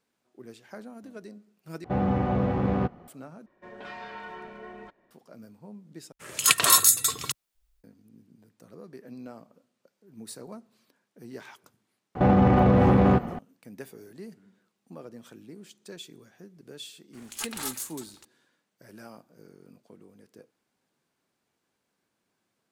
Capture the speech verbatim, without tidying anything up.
ولا شي حاجه غادي غادي غادي عرفناها فوق امامهم بصراحه الطلبه بان المساواه هي حق كندافعوا عليه وما غادي نخليوش حتى شي واحد باش يمكن له يفوز على نقولوا نتائج